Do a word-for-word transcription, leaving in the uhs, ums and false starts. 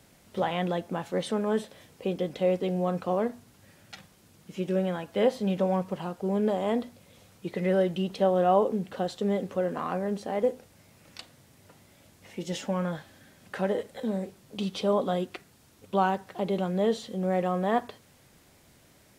bland like my first one was, paint the entire thing one color. If you're doing it like this and you don't want to put hot glue in the end, you can really detail it out and custom it and put an auger inside it. If you just want to cut it or detail it like black I did on this and red on that,